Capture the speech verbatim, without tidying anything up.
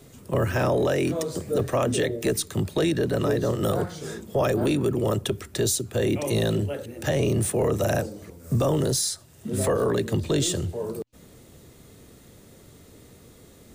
or how late the project gets completed, and I don't know why we would want to participate in paying for that bonus for early completion.